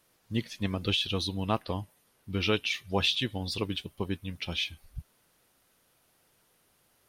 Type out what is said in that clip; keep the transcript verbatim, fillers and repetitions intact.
"Nikt nie ma dość rozumu na to, by rzecz właściwą zrobić w odpowiednim czasie."